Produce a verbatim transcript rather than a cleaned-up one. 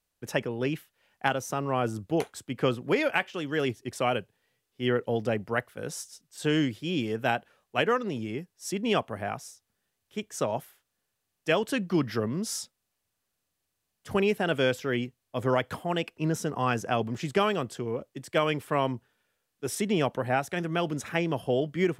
take a leaf out of Sunrise's books, because we're actually really excited here at All Day Breakfast to hear that later on in the year, Sydney Opera House kicks off Delta Goodrum's twentieth anniversary of her iconic Innocent Eyes album. She's going on tour. It's going from the Sydney Opera House, going to Melbourne's Hamer Hall, beautiful